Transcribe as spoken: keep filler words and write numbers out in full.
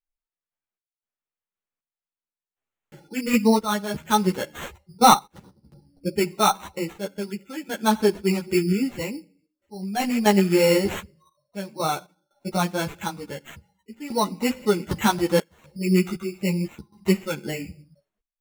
We need more diverse candidates, but the big but is that the recruitment methods we have been using for many, many years don't work for diverse candidates. If we want different candidates, we need to do things differently.